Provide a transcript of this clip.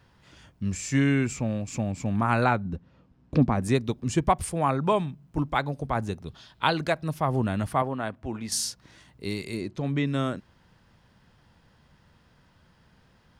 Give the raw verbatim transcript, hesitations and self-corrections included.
Monsieur son son son malade compas direct donc monsieur pas font album pour pas gon compas direct. Al gat dans Favona, dans Favona police et, et tomber dans